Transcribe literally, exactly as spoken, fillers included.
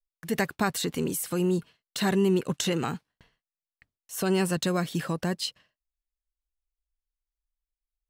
gdy tak patrzy tymi swoimi czarnymi oczyma. Sonia zaczęła chichotać,